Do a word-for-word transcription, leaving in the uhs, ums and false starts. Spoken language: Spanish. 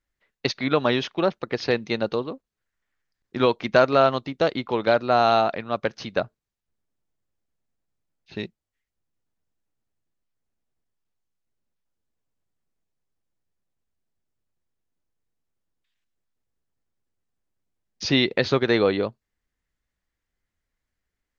Escribirlo en mayúsculas para que se entienda todo. Y luego quitar la notita y colgarla en una perchita. Sí. Sí, es lo que te digo yo.